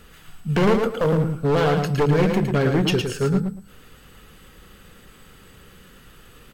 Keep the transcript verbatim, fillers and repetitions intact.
Built on land donated by Richardson,